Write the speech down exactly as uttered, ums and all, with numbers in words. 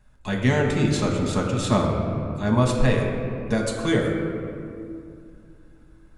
I guarantee such and such a sum. I must pay it. That's clear.